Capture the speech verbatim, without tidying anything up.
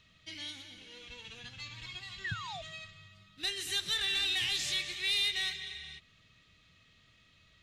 من صغرنا العشق بينا